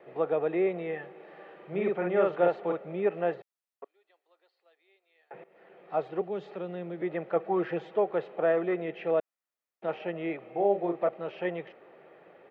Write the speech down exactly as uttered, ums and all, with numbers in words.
благоволение, мир принес Господь мир на землю, людям благословение. А с другой стороны, мы видим, какую жестокость проявления человека по отношению к Богу и по отношению к